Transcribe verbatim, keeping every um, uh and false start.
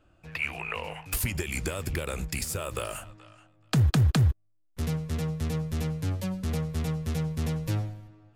Fidelidad garantizada.